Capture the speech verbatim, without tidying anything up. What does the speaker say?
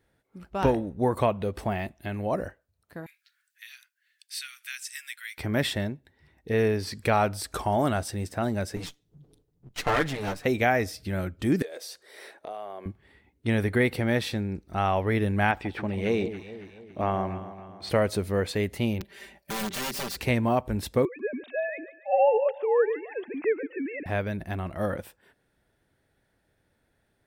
But, but we're called to plant and water. Correct. Yeah. So that's in the Great Commission, is God's calling us and he's telling us, he's charging us, hey guys, you know, do this. Um, you know, the Great Commission, I'll read in Matthew twenty-eight, um, starts at verse eighteen. And Jesus came up and spoke to them, saying, all authority has been given to me in heaven and on earth.